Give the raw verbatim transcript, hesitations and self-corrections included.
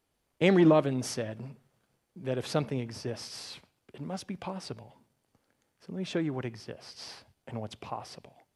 Amory Lovins said that if something exists, it must be possible. So let me show you what exists and what's possible.